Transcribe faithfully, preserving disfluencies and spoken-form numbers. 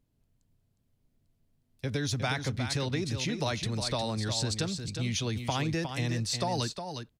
If there's a backup utility that you'd like to install on your system, you can usually find it and install it